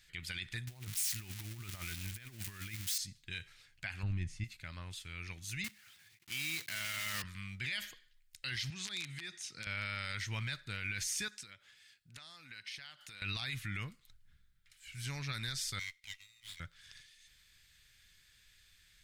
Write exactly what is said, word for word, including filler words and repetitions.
Que vous allez peut-être voir le petit logo là, dans le nouvel overlay aussi de Parlons Métier qui commence aujourd'hui. Et euh, bref, je vous invite, euh, je vais mettre le site dans le chat live là. Fusion Jeunesse.